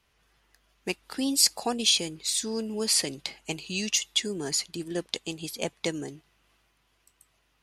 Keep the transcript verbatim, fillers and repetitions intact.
McQueen's condition soon worsened and huge tumors developed in his abdomen.